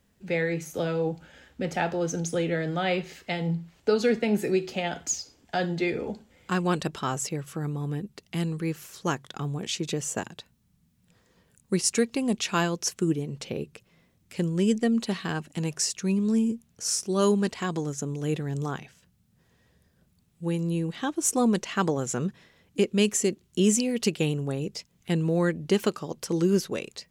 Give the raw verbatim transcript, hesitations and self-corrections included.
very slow metabolisms later in life. And those are things that we can't undo. I want to pause here for a moment and reflect on what she just said. Restricting a child's food intake can lead them to have an extremely slow metabolism later in life. When you have a slow metabolism, it makes it easier to gain weight and more difficult to lose weight.